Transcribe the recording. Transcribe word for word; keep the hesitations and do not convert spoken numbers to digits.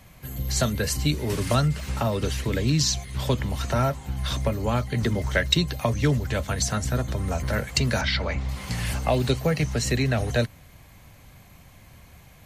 سمدستي اوربند او د سولهییز خودمختار خپلواک دیموکراتیک او یو موټی افغانستان سره په ملاتړ ټینګار شوی او د کوټې په سرینا هوټل